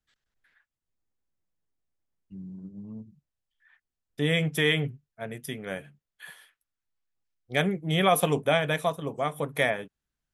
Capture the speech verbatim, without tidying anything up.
อืมจริงจริงอันนี้จริงเลยงั้นงี้เราสรุปได้ได้ข้อสรุปว่าคนแก่